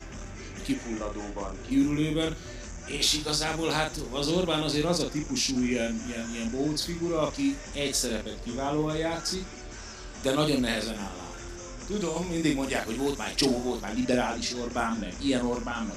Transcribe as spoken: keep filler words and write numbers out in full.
kifulladóban, kiürülőben, és igazából hát az Orbán azért az a típusú ilyen, ilyen, ilyen bóc figura, aki egy szerepet kiválóan játszik, de nagyon nehezen áll át. Tudom, mindig mondják, hogy volt már csomó, volt már liberális Orbán, meg ilyen Orbán, meg